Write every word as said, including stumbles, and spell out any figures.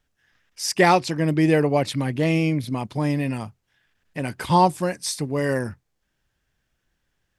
scouts are going to be there to watch my games? Am I playing in a in a conference to where